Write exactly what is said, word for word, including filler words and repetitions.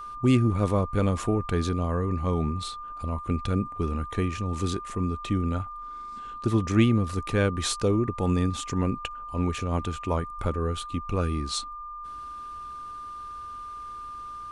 We who have our pianofortes in our own homes and are content with an occasional visit from the tuner, little dream of the care bestowed upon the instrument on which an artist like Paderewski plays.